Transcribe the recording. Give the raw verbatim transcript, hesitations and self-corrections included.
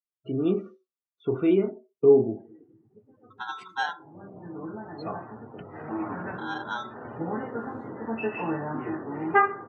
تنيس صوفيا روبو. صح.